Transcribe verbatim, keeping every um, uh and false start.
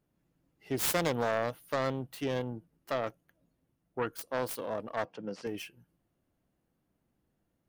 His son-in-law, Phan Thien Thach, works also on optimization.